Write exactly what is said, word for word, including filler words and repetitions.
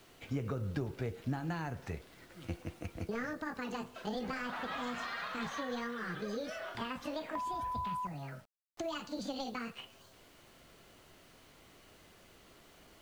jego dupy na narty. No popatrz, rybacy też kasują, o widzisz? Teraz człowieku wszyscy kasują. Tu jakiś rybak